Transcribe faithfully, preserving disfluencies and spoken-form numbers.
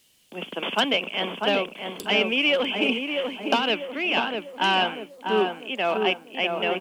with the funding, and funding. so and I immediately, I immediately thought of Freon. Um, um, you know, I, I know